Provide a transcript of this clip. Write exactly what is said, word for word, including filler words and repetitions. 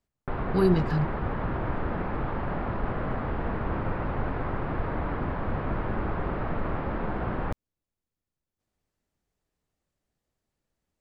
我也没看过。